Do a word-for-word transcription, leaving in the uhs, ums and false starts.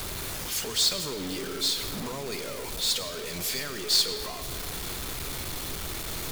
For several years, Braulio starred in various soap operas.